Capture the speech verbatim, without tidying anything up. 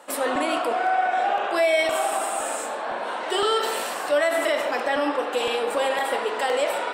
al médico. Pues dos horas se faltaron porque fueron las cervicales.